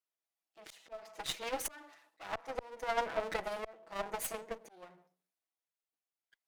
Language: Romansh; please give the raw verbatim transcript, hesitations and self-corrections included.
Il Sportler Sliusa gauta denton aunc ad ella gronda simpatia.